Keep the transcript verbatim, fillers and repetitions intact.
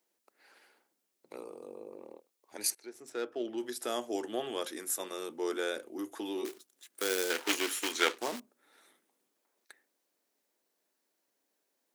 Eee, hani, stresin sebep olduğu bir tane hormon var insanı böyle uykulu ve huzursuz yapan.